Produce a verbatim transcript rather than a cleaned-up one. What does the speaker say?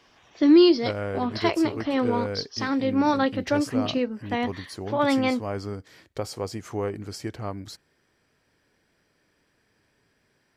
The music, äh, while technically zurück, once äh, sounded in, more like a drunken tuba player falling in. Das, was sie vorher investiert haben.